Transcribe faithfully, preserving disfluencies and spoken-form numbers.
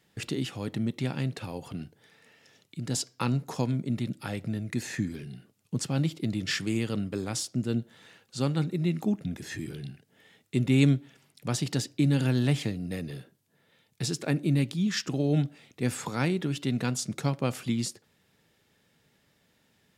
möchte ich heute mit dir eintauchen in das Ankommen in den eigenen Gefühlen. Und zwar nicht in den schweren, belastenden, sondern in den guten Gefühlen, in dem, was ich das innere Lächeln nenne. Es ist ein Energiestrom, der frei durch den ganzen Körper fließt